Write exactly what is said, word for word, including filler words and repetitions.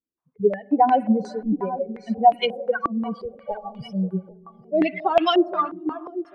Biraz düşün diye, biraz espri anlayışı olsun diye. Böyle karman çorman, karman çorman.